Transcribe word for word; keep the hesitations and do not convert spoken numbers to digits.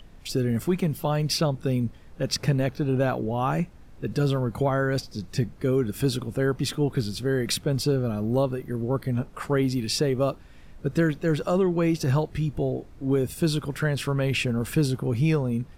And if we can find something that's connected to that why, that doesn't require us to, to go to physical therapy school because it's very expensive, and I love that you're working crazy to save up. But there's there's other ways to help people with physical transformation or physical healing